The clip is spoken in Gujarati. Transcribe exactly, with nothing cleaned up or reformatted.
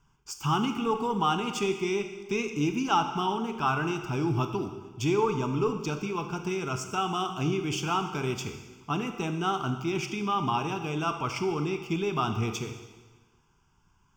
સ્થાનિક લોકો માને છે કે તે એવી આત્માઓને કારણે થયું હતું જેઓ યમલોક જતી વખતે રસ્તામાં અહીં વિશ્રામ કરે છે અને તેમના અંત્યેષ્ટિમાં માર્યા ગયેલા પશુઓને ખીલે બાંધે છે.